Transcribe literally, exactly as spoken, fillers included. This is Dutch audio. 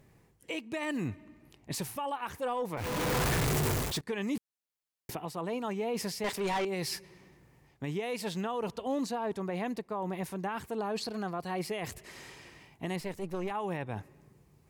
Ik ben. En ze vallen achterover. Ze kunnen niet als alleen al Jezus zegt wie hij is. Maar Jezus nodigt ons uit om bij hem te komen en vandaag te luisteren naar wat hij zegt. En hij zegt, ik wil jou hebben.